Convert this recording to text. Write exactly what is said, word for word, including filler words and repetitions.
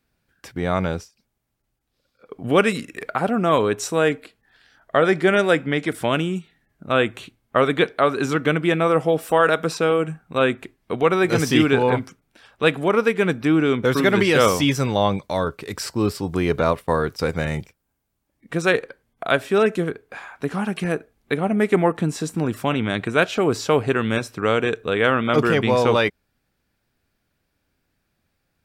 to be honest. What do you, I don't know. It's like, are they gonna like make it funny? Like, are they good? Are, is there gonna be another whole fart episode? Like, what are they gonna do to? Imp- like, what are they gonna do to improve? There's gonna the be show? a season long arc exclusively about farts, I think. Because I, I feel like if they gotta get, they gotta make it more consistently funny, man. Because that show was so hit or miss throughout it. Like, I remember okay, it being well, so like.